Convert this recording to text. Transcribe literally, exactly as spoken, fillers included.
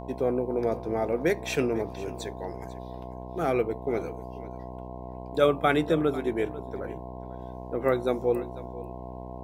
কিন্তু অন্য কোনো মাধ্যমে আলোর বেগ শূন্য মাধ্যমের চেয়ে কম হয় না, আলোর বেগ কমে যাবে। যেমন পানিতে আমরা যদি বের করতে পারি, ফর এক্সাম্পল